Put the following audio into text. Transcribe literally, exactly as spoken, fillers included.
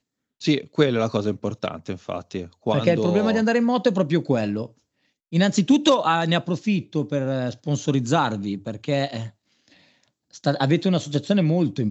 Sì, quella è la cosa importante, infatti. Quando... Perché il problema di andare in moto è proprio quello. Innanzitutto ah, ne approfitto per sponsorizzarvi, perché sta, avete un'associazione molto